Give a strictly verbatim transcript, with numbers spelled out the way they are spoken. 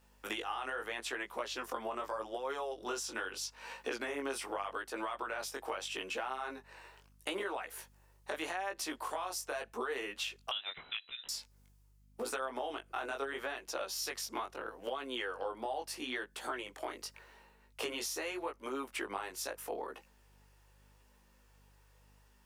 The honor of answering a question from one of our loyal listeners. His name is Robert, and Robert asked the question, John, in your life, have you had to cross that bridge? Was there a moment, another event, a six-month or one-year or multi-year turning point? Can you say what moved your mindset forward?